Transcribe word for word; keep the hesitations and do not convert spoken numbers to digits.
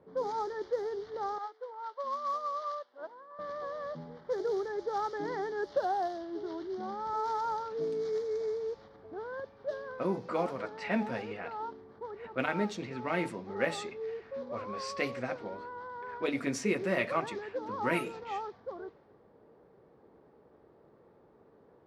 Sono della tua voce che unicamente sognavi. Oh God, what a temper he had. When I mentioned his rival, Mureshi, what a mistake that was. Well, you can see it there, can't you? The rage.